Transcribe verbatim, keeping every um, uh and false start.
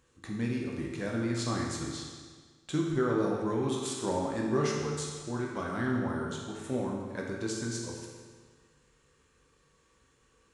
Committee of the Academy of Sciences. Two parallel rows of straw and brushwood supported by iron wires were formed at the distance of